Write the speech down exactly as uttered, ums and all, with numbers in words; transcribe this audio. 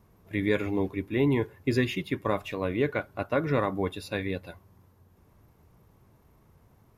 Привержена укреплению и защите прав человека, а также работе Совета.